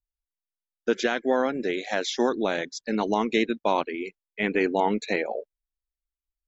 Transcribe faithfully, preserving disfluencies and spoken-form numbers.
The jaguarundi has short legs, an elongated body, and a long tail.